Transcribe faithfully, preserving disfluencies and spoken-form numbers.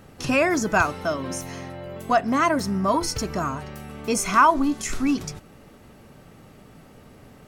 cares about those. What matters most to God is how we treat